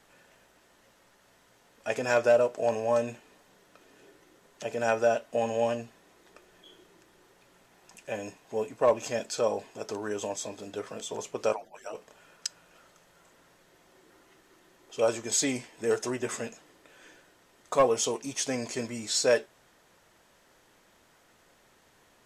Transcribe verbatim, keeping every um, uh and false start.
I can have that up on one. I can have that on one. And, well, you probably can't tell that the rear is on something different. So let's put that all the way up. So as you can see, there are three different colors. So each thing can be set